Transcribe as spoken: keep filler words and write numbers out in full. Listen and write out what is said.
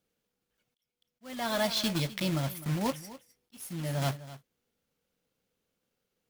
Walaɣ Racid yeqqim ɣef tmurt, isenned ɣef